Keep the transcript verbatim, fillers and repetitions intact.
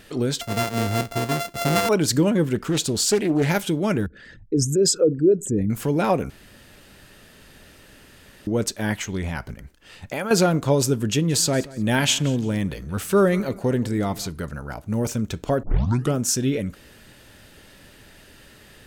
list for that new headquarters. Now that it's going over to Crystal City, we have to wonder, is this a good thing for Loudoun? What's actually happening? Amazon calls the Virginia site National Landing, referring, according to the office of Governor Ralph Northam, to parts of Yukon City and